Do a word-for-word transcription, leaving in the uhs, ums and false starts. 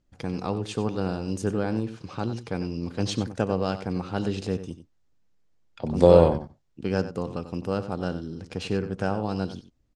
كان اول شغل انزله يعني في محل، كان ما كانش مكتبة بقى، كان محل جيلاتي. كنت واقف، الله. بجد والله كنت واقف على الكاشير بتاعه، وانا